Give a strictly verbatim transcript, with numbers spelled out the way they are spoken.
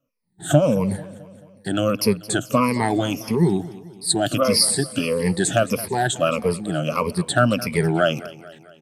phone in order to, to find my way through so I could just sit there and just have the flashlight on because, you know, I was determined to get it right.